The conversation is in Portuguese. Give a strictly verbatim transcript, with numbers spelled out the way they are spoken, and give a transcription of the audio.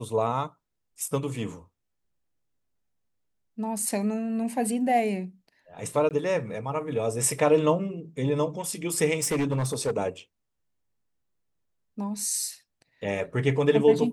lá, estando vivo. Nossa, eu não, não fazia ideia. A história dele é, é maravilhosa. Esse cara, ele não, ele não conseguiu ser reinserido na sociedade. Nossa, É, porque quando ele quanta voltou, gente.